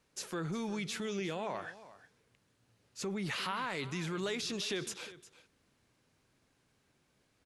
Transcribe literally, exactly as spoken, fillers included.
for who we truly are. So we hide these relationships